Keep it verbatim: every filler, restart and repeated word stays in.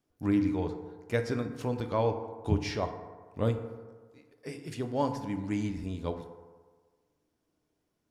Really good. Gets in front of goal, good shot, right? If you wanted to be really thinking, you go,